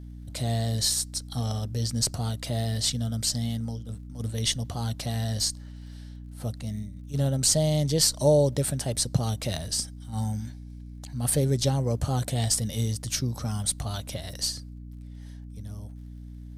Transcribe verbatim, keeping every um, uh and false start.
podcast, uh, business podcast, you know what I'm saying, Motiv- motivational podcast, fucking, you know what I'm saying, just all different types of podcasts. Um, my favorite genre of podcasting is the True Crimes podcast.